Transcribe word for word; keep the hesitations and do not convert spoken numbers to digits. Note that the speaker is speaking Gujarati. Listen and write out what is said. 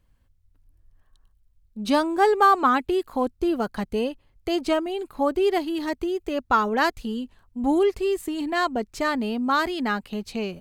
જંગલમાં માટી ખોદતી વખતે તે જમીન ખોદી રહી હતી તે પાવડાથી ભૂલથી સિંહના બચ્ચાને મારી નાખે છે.